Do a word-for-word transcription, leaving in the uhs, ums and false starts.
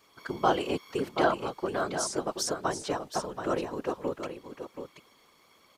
kembali aktif dalam penggunaan sebab sepanjang tahun dua ribu dua puluh tiga